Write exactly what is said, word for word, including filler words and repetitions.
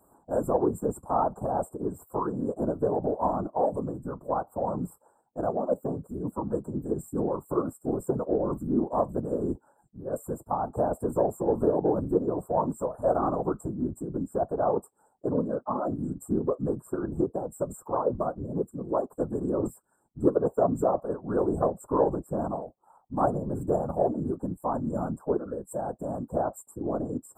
As always, this podcast is free and available on all the major platforms. And I want to thank you for making this your first listen or view of the day. Yes, this podcast is also available in video form, so head on over to YouTube and check it out. And when you're on YouTube, make sure and hit that subscribe button. And if you like the videos, give it a thumbs up. It really helps grow the channel. My name is Dan Holman. You can find me on Twitter. It's at Dan Caps two one eight.